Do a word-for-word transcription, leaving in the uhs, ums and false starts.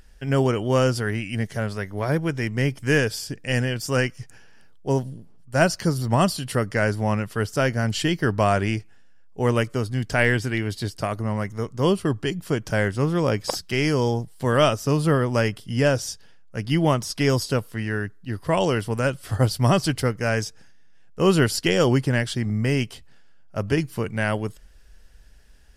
know what it was, or he, you know, kind of was like, why would they make this? And it's like, well, that's because the monster truck guys want it for a Saigon Shaker body, or like those new tires that he was just talking about. Like th- those were Bigfoot tires. Those are like scale for us. Those are like, yes, like you want scale stuff for your, your crawlers. Well, that for us monster truck guys, those are scale. We can actually make a Bigfoot now with